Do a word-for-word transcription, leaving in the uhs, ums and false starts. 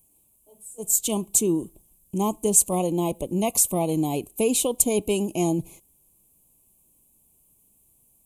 Let's, let's jump to not this Friday night, but next Friday night, facial taping and